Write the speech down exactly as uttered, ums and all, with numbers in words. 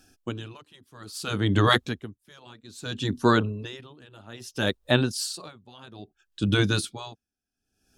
when you're looking for a serving director, can feel like you're searching for a needle in a haystack, and it's so vital to do this well.